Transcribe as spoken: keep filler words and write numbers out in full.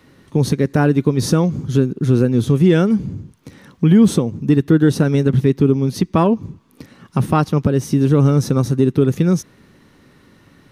com o secretário de comissão, José Nilson Viana, o Lilson, diretor de orçamento da Prefeitura Municipal, a Fátima Aparecida Johansen, nossa diretora financeira,